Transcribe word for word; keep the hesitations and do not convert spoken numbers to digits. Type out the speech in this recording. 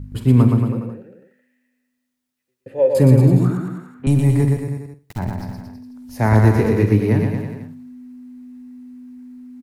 Ist niemand aus dem Buch Ewige Zeit, Saadet Ebediyya,